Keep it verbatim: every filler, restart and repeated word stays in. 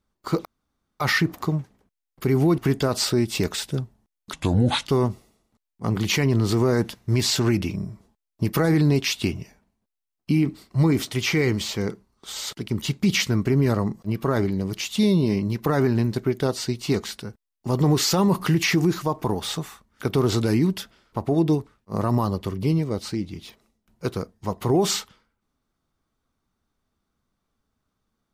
к ошибкам приводит интерпретация текста, к тому, что англичане называют misreading, неправильное чтение. И мы встречаемся с таким типичным примером неправильного чтения, неправильной интерпретации текста в одном из самых ключевых вопросов, которые задают по поводу романа Тургенева «Отцы и дети». Это вопрос